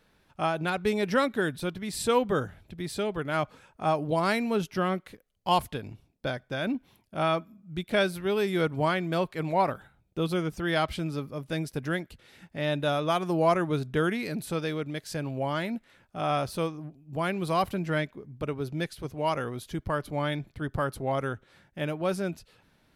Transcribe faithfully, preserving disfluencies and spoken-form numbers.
Uh, not being a drunkard, so to be sober, to be sober. Now, uh, wine was drunk often back then uh, because really you had wine, milk, and water. Those are the three options of, of things to drink. And uh, a lot of the water was dirty, and so they would mix in wine. Uh, so wine was often drank, but it was mixed with water. It was two parts wine, three parts water. And it wasn't